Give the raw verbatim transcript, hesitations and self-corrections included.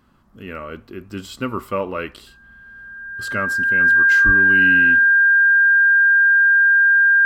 you know, it, it just never felt like Wisconsin fans were truly